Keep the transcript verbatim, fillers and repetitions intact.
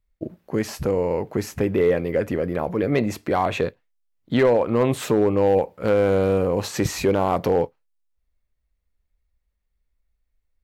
questo, questa idea negativa di Napoli. A me dispiace, io non sono eh, ossessionato